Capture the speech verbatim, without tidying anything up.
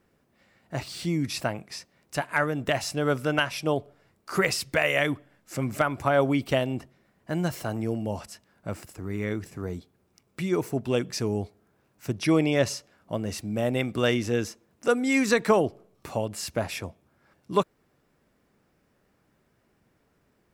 A huge thanks to Aaron Dessner of The National, Chris Bayo from Vampire Weekend, and Nathaniel Mott of three oh three. Beautiful blokes all, for joining us on this Men in Blazers, the musical pod special. Look